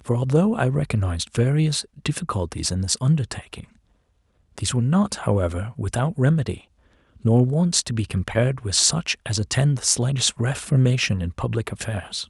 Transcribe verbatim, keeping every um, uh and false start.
For although I recognized various difficulties in this undertaking, these were not, however, without remedy, nor once to be compared with such as attend the slightest reformation in public affairs.